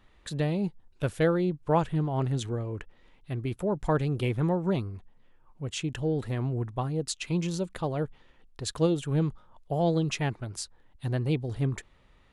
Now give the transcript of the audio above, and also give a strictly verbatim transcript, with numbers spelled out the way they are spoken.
Next day the fairy brought him on his road, and before parting gave him a ring, which she told him would by its changes of color disclose to him all enchantments, and enable him to